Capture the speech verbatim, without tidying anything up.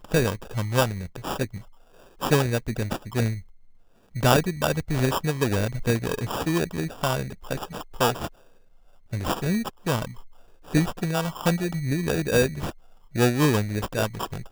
say I come running at the signal, staring up against the green. Guided by the position of the red, they assuredly find a precious place, and a strange scum, feasting on a hundred new-laid eggs, will ruin the establishment.